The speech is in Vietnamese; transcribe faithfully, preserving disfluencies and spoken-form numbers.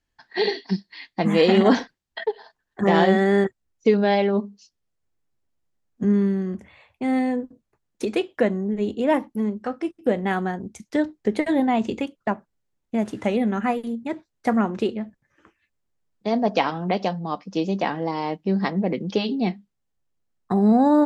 Thành người yêu á. Trời ơi, À, siêu mê luôn. ừm, à, chị thích quyển gì, ý là ừ, có cái quyển nào mà từ trước từ trước đến nay chị thích đọc, hay là chị thấy là nó hay nhất trong lòng chị không? Nếu mà chọn để chọn một thì chị sẽ chọn là Kiêu Hãnh và Định Kiến nha. Ồ,